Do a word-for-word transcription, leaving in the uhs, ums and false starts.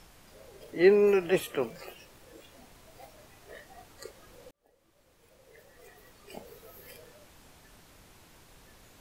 in distance.